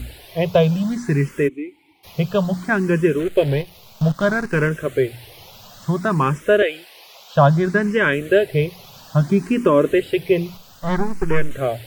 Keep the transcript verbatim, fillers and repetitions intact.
ऐं तइलीमी सिरिश्ते जे हिक मुख्य अंग जे रूप में मुक़ररु करणु खपे, छो त मास्तर ई शागिर्दनि जे आईंदह खे हक़ीक़ी तौर ते शिकिल ऐं रूप ॾियनि था।